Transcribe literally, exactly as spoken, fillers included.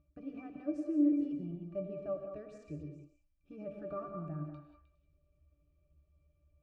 But he had no sooner eaten than he felt thirsty. He had forgotten that.